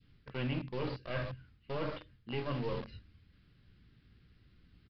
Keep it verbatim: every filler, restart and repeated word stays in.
training course at Fort Leavenworth.